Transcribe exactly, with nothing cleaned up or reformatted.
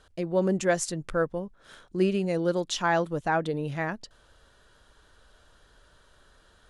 A woman dressed in purple, leading a little child without any hat.